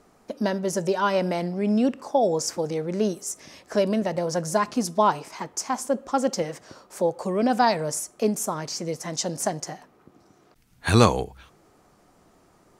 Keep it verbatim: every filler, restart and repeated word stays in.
Members of the I M N renewed calls for their release, claiming that Dawood Zakzaki's wife had tested positive for coronavirus inside the detention center. Hello.